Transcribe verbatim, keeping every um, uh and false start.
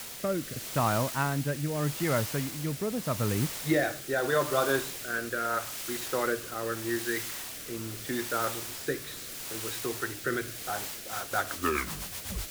folk style, and uh, you are a duo. So you're brothers, I believe. Yeah, yeah, we are brothers, and uh, we started our music in two thousand six. It was still pretty primitive time uh, back then.